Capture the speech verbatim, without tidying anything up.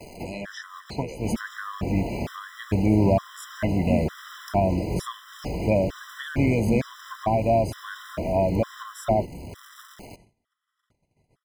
push this to do uh, every day. Um, the key is it guide us, uh,